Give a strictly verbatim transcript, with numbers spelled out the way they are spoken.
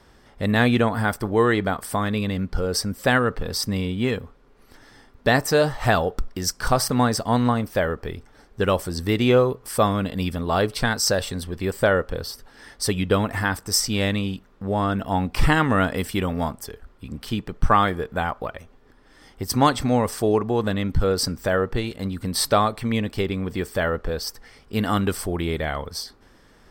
And now you don't have to worry about finding an in-person therapist near you. BetterHelp is customized online therapy that offers video, phone, and even live chat sessions with your therapist, so you don't have to see anyone on camera if you don't want to. You can keep it private that way. It's much more affordable than in-person therapy, and you can start communicating with your therapist in under forty-eight hours.